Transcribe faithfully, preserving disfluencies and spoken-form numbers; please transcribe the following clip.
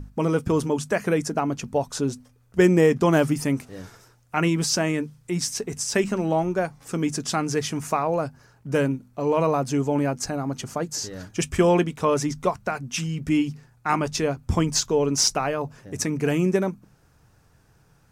one of Liverpool's most decorated amateur boxers, been there, done everything. Yeah. And he was saying, it's, it's taken longer for me to transition Fowler than a lot of lads who've only had ten amateur fights. Yeah. Just purely because he's got that G B amateur point-scoring style. Yeah. It's ingrained in him.